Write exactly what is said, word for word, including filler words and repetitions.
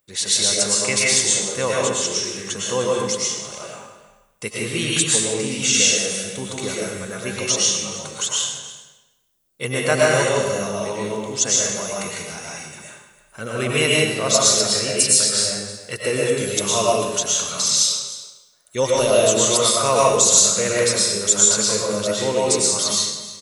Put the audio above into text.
missä sijaitseva keskustelun teollisuusyrityksen toimitusjohtaja teki Rikspolitiikchefen tutkijaryhmälle rikosilmoituksen. Ennen tätä johtajalla oli ollut useita vaikeita päiviä. Hän oli miettinyt asiaa sekä itsessään että yhtiönsä hallituksen kanssa. Johtaja oli suorastaan kauhuissaan ja pelkäsi, jos hän sekoittaisi poliisin asiaan.